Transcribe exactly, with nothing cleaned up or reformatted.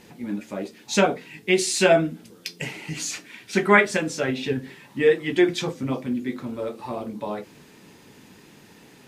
you in the face. So it's um, it's, it's a great sensation. You, you do toughen up and you become a hardened bike.